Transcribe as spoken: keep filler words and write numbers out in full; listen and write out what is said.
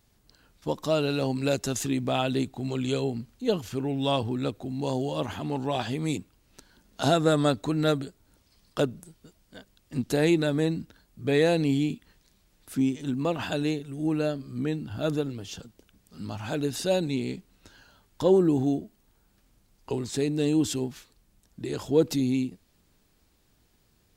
فقال لهم لا تثريب عليكم اليوم يغفر الله لكم وهو أرحم الراحمين. هذا ما كنا قد انتهينا من بيانه في المرحلة الأولى من هذا المشهد. المرحلة الثانية قوله قول سيدنا يوسف لإخوته